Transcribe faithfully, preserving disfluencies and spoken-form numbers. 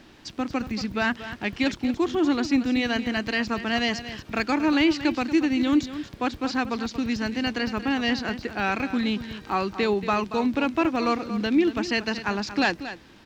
Per participar aquí als concursos a la sintonia d'Antena tres del Penedès. Recorda l'Eix que a partir de dilluns pots passar pels estudis d'Antena tres del Penedès a recollir el teu val compra per valor de mil pessetes a l'Esclat.